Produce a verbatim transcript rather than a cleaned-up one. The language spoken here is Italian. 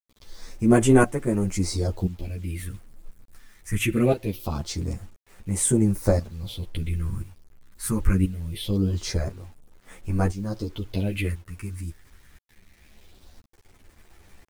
Immaginate che non ci sia alcun paradiso. Se ci provate è facile, nessun inferno sotto di noi, sopra di noi solo il cielo. Immaginate tutta la gente che vive